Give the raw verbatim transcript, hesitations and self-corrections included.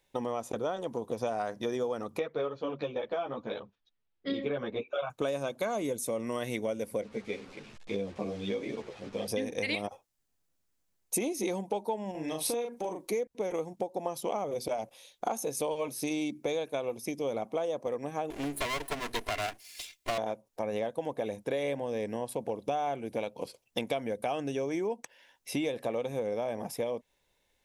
no me va a hacer daño, porque, o sea, yo digo, bueno, ¿qué peor sol que el de acá? No creo. Y Mm, créeme que he ido a las playas de acá y el sol no es igual de fuerte que, que, que por donde yo vivo, pues. Entonces ¿En es serio? más. Sí, sí, es un poco, mm, no sé por qué, pero es un poco más suave. O sea, hace sol, sí, pega el calorcito de la playa, pero no es al- un calor como que para, para, para llegar como que al extremo de no soportarlo y toda la cosa. En cambio, acá donde yo vivo, sí, el calor es de verdad demasiado